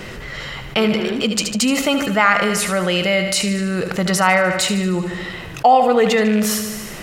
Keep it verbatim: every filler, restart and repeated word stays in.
And mm-hmm. do you think that is related to the desire to all religions